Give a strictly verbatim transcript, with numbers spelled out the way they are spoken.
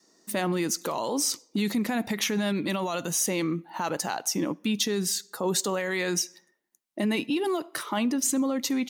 family is gulls. You can kind of picture them in a lot of the same habitats, you know, beaches, coastal areas, and they even look kind of similar to each